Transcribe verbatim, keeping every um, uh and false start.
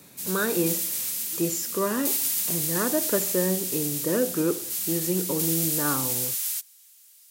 Mine is describe another person in the group using only nouns.